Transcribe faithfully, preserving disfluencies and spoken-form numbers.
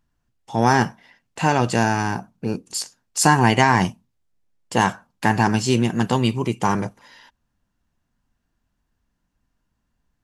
เพราะว่าถ้าเราจะเอ่อสร้างรายได้จากการทำอาชีพเนี่ยมันต้องมีผู้ติดตามแบบ